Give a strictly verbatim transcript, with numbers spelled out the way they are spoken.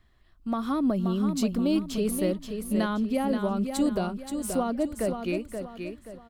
ਮਹਾਮਹਿਮ ਜਿਗਮੇ ਖੇਸਰ ਨਾਮਗਯਾਲ ਵਾਂਗਚੂ ਦਾ ਸਵਾਗਤ ਕਰਕੇ